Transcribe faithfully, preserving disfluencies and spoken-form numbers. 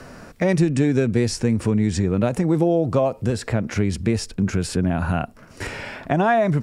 and to do the best thing for New Zealand. I think we've all got this country's best interests in our heart. And I am